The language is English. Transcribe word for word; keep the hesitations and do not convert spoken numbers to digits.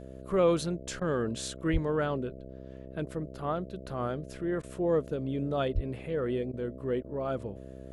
Crows and terns scream around it, and from time to time three or four of them unite in harrying their great rival.